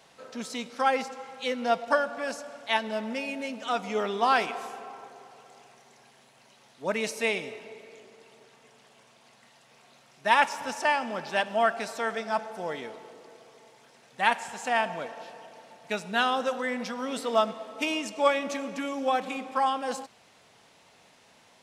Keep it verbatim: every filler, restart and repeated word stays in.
to see Christ in the purpose and the meaning of your life. What do you see? That's the sandwich that Mark is serving up for you. That's the sandwich. Because now that we're in Jerusalem, he's going to do what he promised.